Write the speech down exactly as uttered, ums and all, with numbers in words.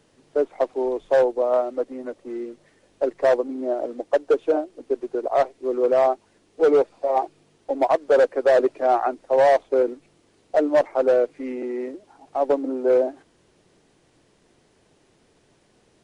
تزحف صوب مدينة الكاظمية المقدسة مجدد العهد والولاء والوفاء، ومعبرة كذلك عن تواصل المرحلة في عظم